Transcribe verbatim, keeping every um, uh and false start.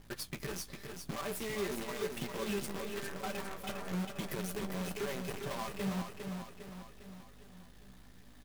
Because, because my theory is that people just want to try to have time because they want to drink and talk and